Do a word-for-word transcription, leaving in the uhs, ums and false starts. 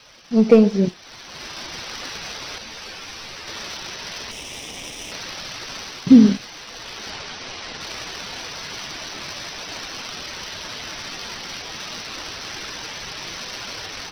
Entendi. Hum.